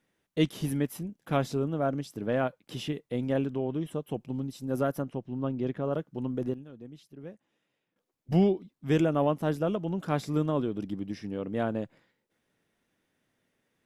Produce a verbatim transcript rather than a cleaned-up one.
ek hizmetin karşılığını vermiştir. Veya kişi engelli doğduysa toplumun içinde zaten toplumdan geri kalarak bunun bedelini ödemiştir ve bu verilen avantajlarla bunun karşılığını alıyordur gibi düşünüyorum. Yani